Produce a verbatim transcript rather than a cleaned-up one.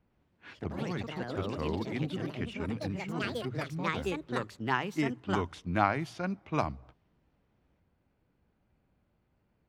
The boy tiptoed into the kitchen and showed it to his mother. It looks nice and plump. It looks nice and plump.